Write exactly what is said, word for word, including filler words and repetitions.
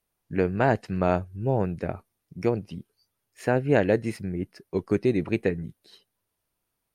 Le Mahatma Mohandas Gandhi servit à Ladysmith aux côtés des Britanniques.